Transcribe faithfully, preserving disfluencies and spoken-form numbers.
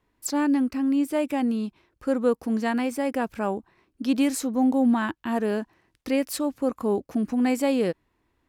स्रा नोंथांनि जायगानि फोर्बो खुंजानाय जायगाफ्राव गिदिर सुबुंगौमा आरो ट्रेड श'फोरखौ खुंफुंनाय जायो।